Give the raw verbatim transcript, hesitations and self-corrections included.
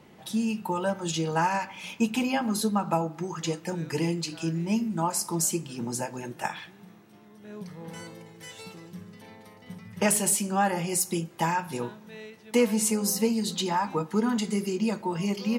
aqui, colamos de lá e criamos uma balbúrdia tão grande que nem nós conseguimos aguentar. Essa senhora respeitável teve seus veios de água por onde deveria correr livre.